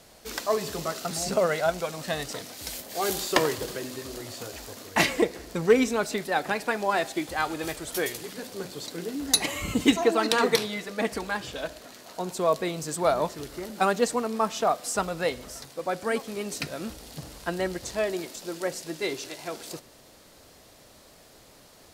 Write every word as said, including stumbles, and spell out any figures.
Oh, he's gone back for I'm more. Sorry, I haven't got an alternative. I'm sorry that Ben didn't research properly. The reason I've scooped it out, can I explain why I've scooped it out with a metal spoon? You've left the metal spoon in there. It's because I'm now going to use a metal masher onto our beans as well. And I just want to mush up some of these. But by breaking into them and then returning it to the rest of the dish, it helps to